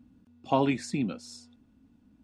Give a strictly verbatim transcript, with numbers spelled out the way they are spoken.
Polysemous.